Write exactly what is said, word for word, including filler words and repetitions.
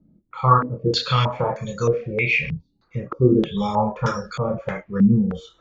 Part of his contract negotiations included long-term contract renewals